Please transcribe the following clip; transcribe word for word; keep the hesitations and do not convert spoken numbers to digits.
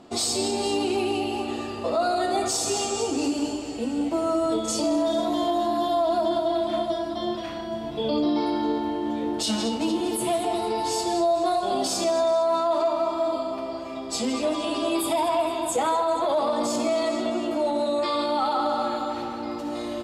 叫我牵挂。